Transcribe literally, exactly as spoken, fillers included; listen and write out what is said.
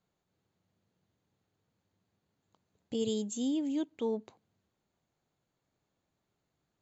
перейди в ютуб